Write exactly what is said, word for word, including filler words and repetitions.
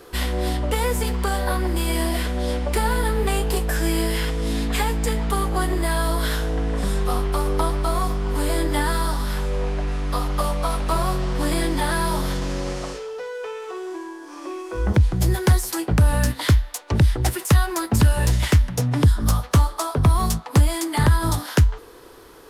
Busy but I'm near, gotta make it clear. Hectic but we're now. Oh oh oh oh, we're now. Oh oh oh oh, we're now. In the mess we burn, every time I turn. Oh oh oh oh, we're now.